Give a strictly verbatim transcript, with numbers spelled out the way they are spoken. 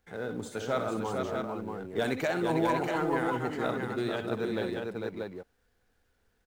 مستشار ألماني، يعني كأنه هو محامي عن هتلر بده يعتذر لليهود.